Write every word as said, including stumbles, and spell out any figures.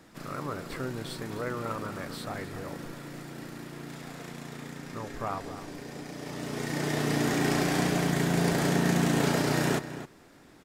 I'm going to turn this thing right around on that side hill. No problem.